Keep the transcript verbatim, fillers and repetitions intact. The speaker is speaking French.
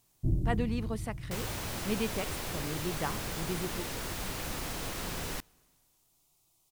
Pas de livres sacrés, mais des textes comme les Védas ou des épopées.